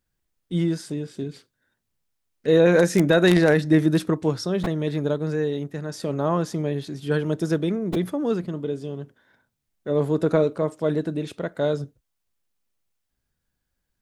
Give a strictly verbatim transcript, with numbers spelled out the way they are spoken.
Isso, isso, isso. É, assim, dadas as devidas proporções, né? Imagine Dragons é internacional, assim, mas Jorge Mateus é bem, bem famoso aqui no Brasil, né? Ela volta com a, com a palheta deles pra casa.